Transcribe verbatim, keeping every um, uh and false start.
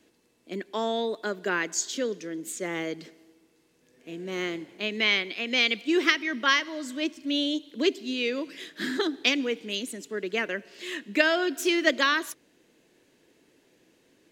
And all of God's children said, amen, amen, amen. If you have your Bibles with me, with you, and with me, since we're together, go to the gospel.